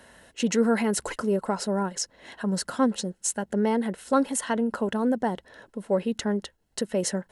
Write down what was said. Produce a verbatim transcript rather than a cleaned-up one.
She drew her hands quickly across her eyes, and was conscious that the man had flung his hat and coat on the bed before he turned to face her.